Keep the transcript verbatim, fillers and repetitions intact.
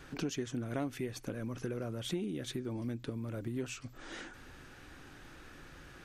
Nosotros sí es una gran fiesta, la hemos celebrado así y ha sido un momento maravilloso.